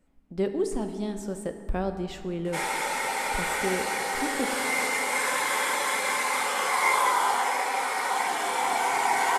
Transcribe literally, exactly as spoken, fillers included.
De où ça vient, ça, cette peur d'échouer-là? Parce que quand